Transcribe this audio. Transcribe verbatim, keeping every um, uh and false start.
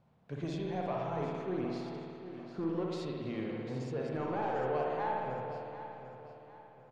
Because you have a high priest who looks at you and says, no matter what happens,